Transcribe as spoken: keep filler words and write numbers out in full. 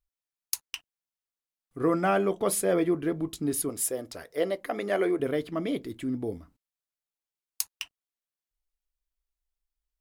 Ronalo Kosewe yudre but Nison Center. En kama inyalo yude rech mamit e chuny boma.